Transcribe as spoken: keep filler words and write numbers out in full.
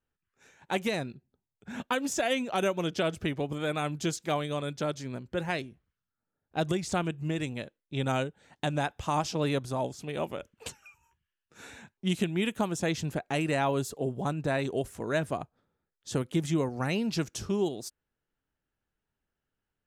Again, I'm saying I don't want to judge people, but then I'm just going on and judging them. But hey, at least I'm admitting it, you know, and that partially absolves me of it. You can mute a conversation for eight hours or one day or forever. So it gives you a range of tools.